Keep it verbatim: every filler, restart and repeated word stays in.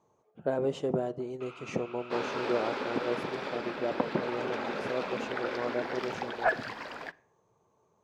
روش بعدی اینه که شما ماشین رو از مغازه می‌خرید و با پایان اقساط ماشین ما رو خودشون می‌دن.